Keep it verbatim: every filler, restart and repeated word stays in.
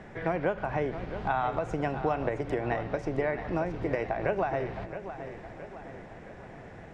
Nói rất là hay. À, bác sĩ Nhân của anh về cái chuyện này, bác sĩ Derek nói cái đề tài rất là hay.